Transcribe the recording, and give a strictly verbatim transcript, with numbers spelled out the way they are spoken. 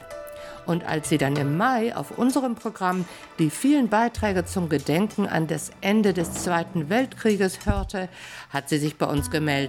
Und als sie dann im Mai auf unserem Programm die vielen Beiträge zum Gedenken an das Ende des Zweiten Weltkrieges hörte, hat sie sich bei uns gemeldet.